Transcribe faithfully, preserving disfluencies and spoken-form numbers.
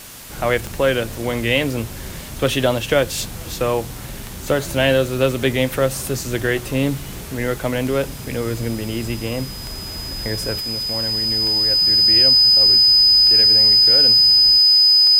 how we have to play to, to win games, and especially down the stretch. So it starts tonight. That was, that was a big game for us. This is a great team. We knew we were coming into it. We knew it wasn't going to be an easy game. Like I said from this morning, we knew what we had to do to beat them. I thought we did everything we could, and